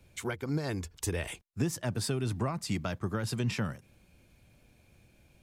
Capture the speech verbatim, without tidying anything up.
Recommend today. This episode is brought to you by Progressive Insurance.